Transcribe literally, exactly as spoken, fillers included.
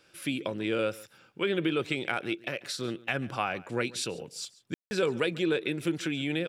feet on the earth, we're going to be looking at the excellent Empire Greatswords. This is a regular infantry unit